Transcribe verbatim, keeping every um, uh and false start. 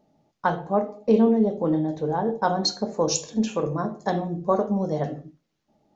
El port era una llacuna natural abans que fos transformat en un port modern.